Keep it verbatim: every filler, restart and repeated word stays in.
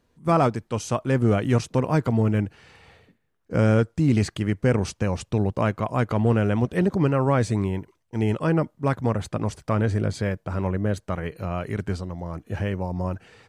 väläytit tuossa levyä, jos on aikamoinen ö, tiiliskivi perusteos tullut aika, aika monelle, mutta ennen kuin mennään Risingiin, niin aina Blackmoresta nostetaan esille se, että hän oli mestari äh, irtisanomaan ja heivaamaan